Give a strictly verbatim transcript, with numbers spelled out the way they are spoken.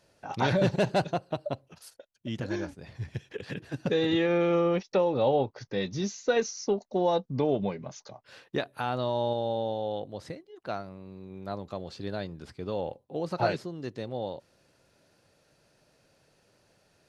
言いたくなりますね。っていう人が多くて、実際そこはどう思いますか？いや、あのーもう先入観なのかもしれないんですけど、大阪はい。に住んでても、